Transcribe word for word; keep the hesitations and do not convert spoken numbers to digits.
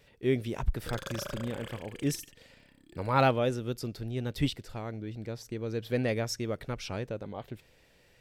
irgendwie abgefuckt dieses Turnier einfach auch ist. Normalerweise wird so ein Turnier natürlich getragen durch einen Gastgeber, selbst wenn der Gastgeber knapp scheitert am Achtelfinale.